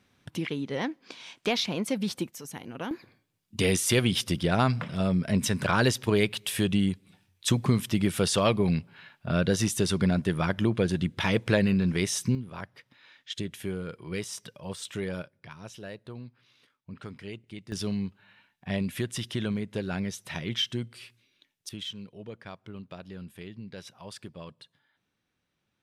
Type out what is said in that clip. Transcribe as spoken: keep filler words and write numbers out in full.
die Rede. Der scheint sehr wichtig zu sein, oder? Der ist sehr wichtig, ja. Ein zentrales Projekt für die zukünftige Versorgung. Das ist der sogenannte W A G-Loop, also die Pipeline in den Westen. W A G steht für West Austria Gasleitung. Und konkret geht es um ein vierzig Kilometer langes Teilstück zwischen Oberkappel und Bad Leonfelden, das ausgebaut